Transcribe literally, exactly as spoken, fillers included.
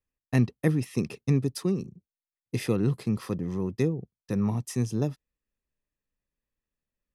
and everything in between. If you're looking for the real deal, then Martin's Leather